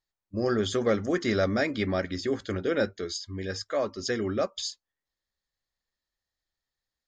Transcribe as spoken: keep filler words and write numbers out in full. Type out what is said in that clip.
Mullu suvel Woodyle Mängimargis juhtunud õnnetust, milles kaotas elu laps.